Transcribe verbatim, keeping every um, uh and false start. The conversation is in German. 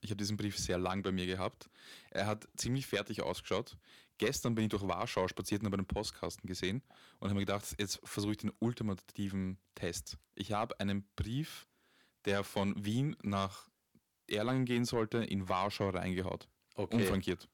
Ich habe diesen Brief sehr lang bei mir gehabt. Er hat ziemlich fertig ausgeschaut. Gestern bin ich durch Warschau spaziert und habe einen Postkasten gesehen und habe mir gedacht, jetzt versuche ich den ultimativen Test. Ich habe einen Brief, der von Wien nach Erlangen gehen sollte, in Warschau reingehaut. Okay. Unfrankiert.